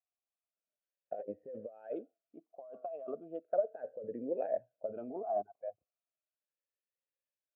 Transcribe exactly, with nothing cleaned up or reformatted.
Aí você vai e corta ela do jeito que ela tá, quadrangular, quadrangular, né?